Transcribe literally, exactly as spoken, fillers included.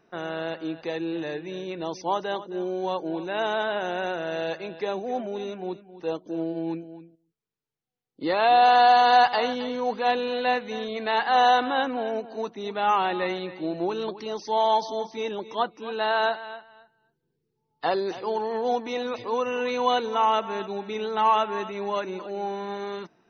أولئك الذين صدقوا وأولئك هم المتقون يا أيها الذين آمنوا كتب عليكم القصاص في القتلى الحر بالحر والعبد بالعبد والأنثى